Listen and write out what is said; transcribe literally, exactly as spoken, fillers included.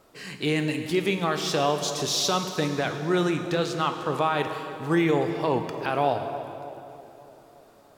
in giving ourselves to something that really does not provide real hope at all.